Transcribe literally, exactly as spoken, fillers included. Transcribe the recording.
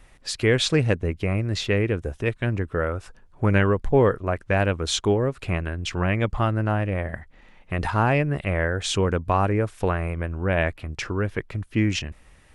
Scarcely had they gained the shade of the thick undergrowth, when a report like that of a score of cannons rang upon the night air, and high in the air soared a body of flame and wreck in terrific confusion.